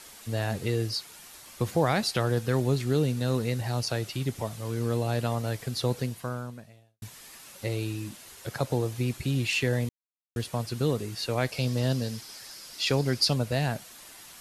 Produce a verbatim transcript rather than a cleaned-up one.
that is, before I started, there was really no in-house I T department. We relied on a consulting firm and a a couple of V Ps sharing responsibilities. So I came in and shouldered some of that.